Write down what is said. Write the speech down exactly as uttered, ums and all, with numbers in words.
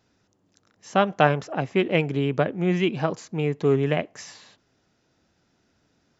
Sometimes I feel angry but music helps me to relax